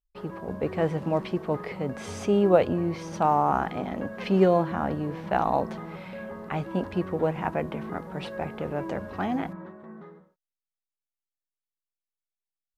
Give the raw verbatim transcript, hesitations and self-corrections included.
people, because if more people could see what you saw and feel how you felt, I think people would have a different perspective of their planet.